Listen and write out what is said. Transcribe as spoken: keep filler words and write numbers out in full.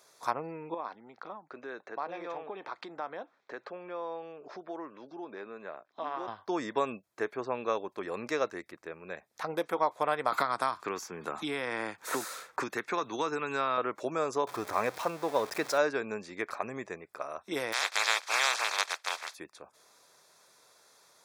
가는 거 아닙니까? 근데 대통령, 만약에 정권이 바뀐다면 대통령 후보를 누구로 내느냐 아. 이것도 이번 대표 선거하고 또 연계가 돼 있기 때문에 당 대표가 권한이 막강하다. 그렇습니다. 예. 또 그 대표가 누가 되느냐를 보면서 그 당의 판도가 어떻게 짜여져 있는지 이게 가늠이 되니까. 예. 수 있죠.